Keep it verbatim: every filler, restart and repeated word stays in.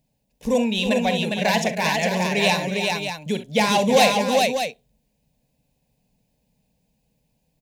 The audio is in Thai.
พรุ่งนี้มันวันหยุดราชการนะโรงเรียนหยุดยาวด้วย